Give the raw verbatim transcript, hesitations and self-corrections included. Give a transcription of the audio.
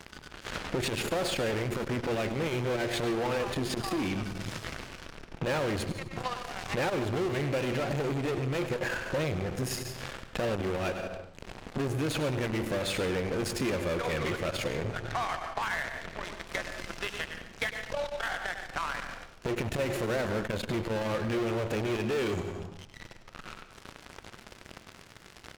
which is frustrating for people like me who actually want it to succeed. Now he's now he's moving, but he he didn't make it. Dang it! This telling you what, this this one can be frustrating. This T F O can be frustrating. It can take forever because people aren't doing what they need to do.